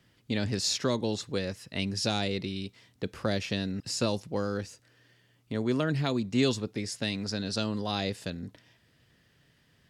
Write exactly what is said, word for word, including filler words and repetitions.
you know, his struggles with anxiety, depression, self-worth. You know, we learn how he deals with these things in his own life, and